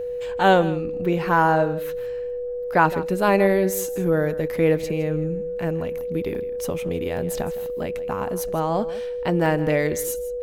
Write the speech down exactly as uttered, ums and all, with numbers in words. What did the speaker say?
Um, we have graphic designers who are the creative team, and like we do social media and stuff like that as well. And then there's